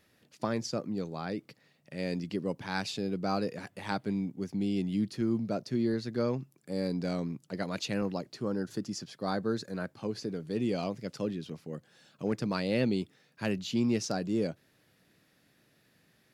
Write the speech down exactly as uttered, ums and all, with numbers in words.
find something you like and you get real passionate about it. It happened with me in YouTube about two years ago. And um, I got my channel to like two hundred fifty subscribers, and I posted a video. I don't think I've told you this before. I went to Miami, had a genius idea.